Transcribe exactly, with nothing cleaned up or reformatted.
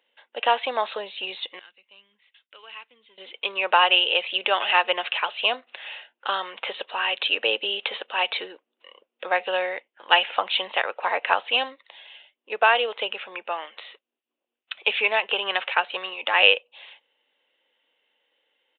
But calcium also is used in other things. But what happens is in your body, if you don't have enough calcium um, to supply to your baby, to supply to regular life functions that require calcium, your body will take it from your bones. If you're not getting enough calcium in your diet,